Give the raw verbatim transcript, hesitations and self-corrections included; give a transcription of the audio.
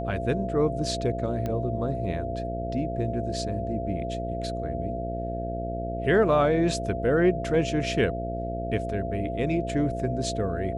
I then drove the stick I held in my hand deep into the sandy beach, exclaiming, "Here lies the buried treasure ship, if there be any truth in the story."